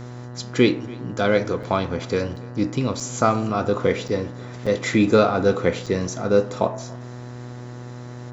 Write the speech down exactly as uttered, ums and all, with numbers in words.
straight direct to the point question you think of some other question that trigger other questions other thoughts